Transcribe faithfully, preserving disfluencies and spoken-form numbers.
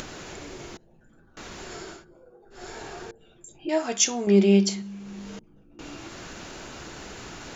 я хочу умереть